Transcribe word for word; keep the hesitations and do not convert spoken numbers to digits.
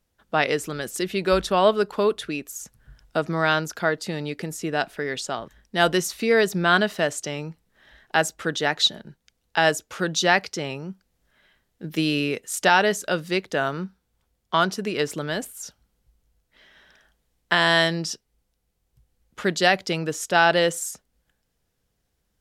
by Islamists. If you go to all of the quote tweets of Moran's cartoon, you can see that for yourself. Now, this fear is manifesting as projection, as projecting the status of victim onto the Islamists and projecting the status